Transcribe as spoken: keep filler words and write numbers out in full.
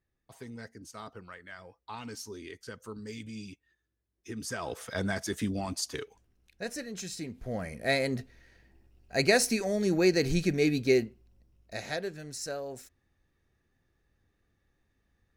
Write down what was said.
nothing that can stop him right now, honestly, except for maybe himself, and that's if he wants to. That's an interesting point. And I guess the only way that he could maybe get ahead of himself